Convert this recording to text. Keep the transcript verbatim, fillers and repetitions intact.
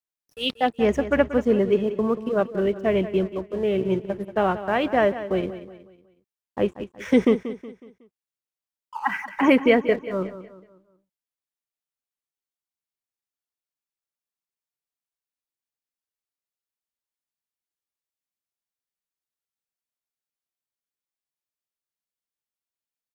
Sí, casi eso, pero pues sí les dije como que iba a aprovechar el tiempo con él mientras estaba acá y ya después, ahí sí. Ahí sí hacer todo.